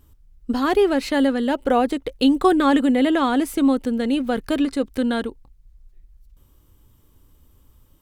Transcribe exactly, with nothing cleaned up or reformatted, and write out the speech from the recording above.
భారీ వర్షాల వల్ల ప్రాజెక్ట్ ఇంకో నాలుగు నెలలు ఆలస్యమవుతుందని వర్కర్లు చెప్తున్నారు.